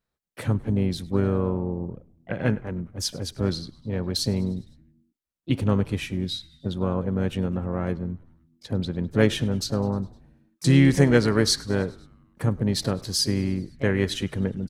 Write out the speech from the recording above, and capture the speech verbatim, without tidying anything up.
companies will, and, and I, I suppose, you know, we're seeing economic issues as well emerging on the horizon in terms of inflation and so on. Do you think there's a risk that companies start to see their E S G commitments